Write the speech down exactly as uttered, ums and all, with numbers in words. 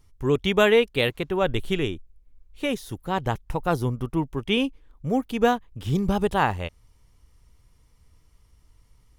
প্ৰতিবাৰেই কেৰ্কেটুৱা দেখিলেই সেই চোকা দাঁত থকা জন্তুটোৰ প্ৰতি মোৰ কিবা ঘিণ ভাৱ এটা আহে।